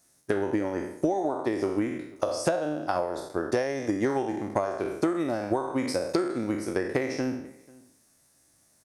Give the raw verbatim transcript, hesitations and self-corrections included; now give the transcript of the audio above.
There will be only four work days a week of seven hours per day. The year will be comprised of thirty-nine work weeks and thirteen weeks of vacation.